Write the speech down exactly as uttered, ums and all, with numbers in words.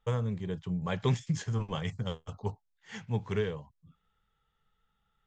가는 길에 좀 말똥 냄새도 많이 나고 뭐 그래요.